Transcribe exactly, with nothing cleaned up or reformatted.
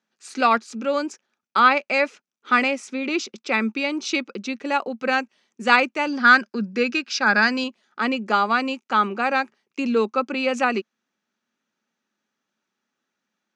Slottsbrons, if हाणें Swedish championship जिखल्या उपरांत जायत्या ल्हान उद्देगीक शारांनी आनी गांवांनी कामगारांक ती लोकप्रिय जाली.